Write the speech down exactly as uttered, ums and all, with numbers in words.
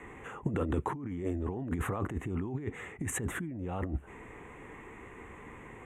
und an der Kurie in Rom gefragter Theologe ist seit vielen Jahren